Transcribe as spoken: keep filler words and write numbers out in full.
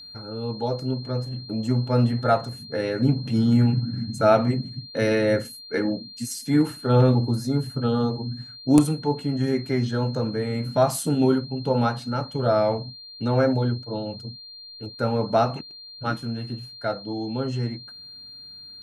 Eu boto no pranto de um pano de prato é, limpinho, sabe? É, eu desfio o frango, cozinho o frango, uso um pouquinho de requeijão também, faço um molho com tomate natural, não é molho pronto. Então eu bato o tomate no liquidificador, manjericão,